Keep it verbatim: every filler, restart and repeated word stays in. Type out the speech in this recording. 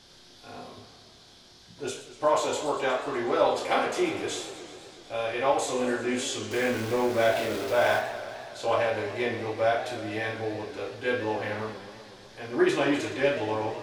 Um, this process worked out pretty well. It's kind of tedious. Uh, it also introduced some bend and bow back into the back, so I had to again go back to the anvil with the dead blow hammer. And the reason I used a dead blow